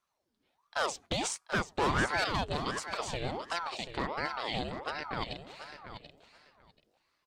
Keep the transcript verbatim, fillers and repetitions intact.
Es Best of Box de los presidentes mexicanos.